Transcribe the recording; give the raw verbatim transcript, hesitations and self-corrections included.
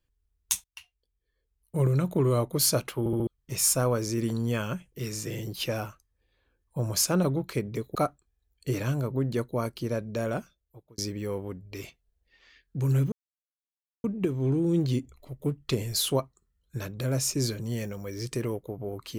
Olunaku lwakusatu essaawa ziri nnya ez'enkya. Omusana gukedde kuka era nga gujja kwakira ddala okuzibya obudde. Buno budde bulungi kukutte enswa naddala sizoni eno mwe zitera okubuukira.